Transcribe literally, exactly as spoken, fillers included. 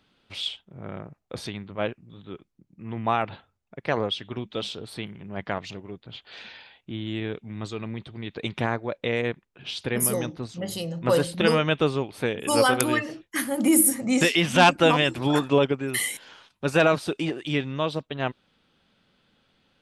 uh, assim, de, de, no mar, aquelas grutas, assim, não é caves, não grutas. E uma zona muito bonita, em que a água é extremamente azul, azul. Imagino, mas pois, é extremamente do, azul, sim, do Lagoon, diz, diz, sim, exatamente, Blue Lagoon. Mas era e, e nós apanhámos